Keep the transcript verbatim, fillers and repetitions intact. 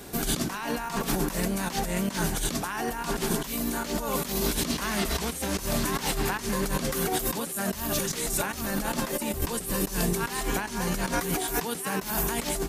Balabu, benga, benga, balabu, kinabobu, ay, bosala, banana, bosala, banana, ati, bosala, banana, bosala, ay,